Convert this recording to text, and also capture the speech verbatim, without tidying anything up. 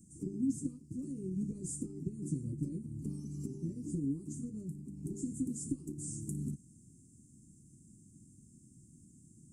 When we stop playing, you guys stop dancing, okay? Okay, so watch for the, listen for the stops.